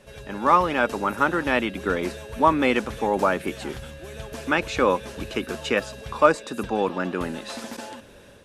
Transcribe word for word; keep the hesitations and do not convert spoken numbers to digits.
and rolling over one hundred eighty degrees one metre before a wave hits you. Make sure you keep your chest close to the board when doing this.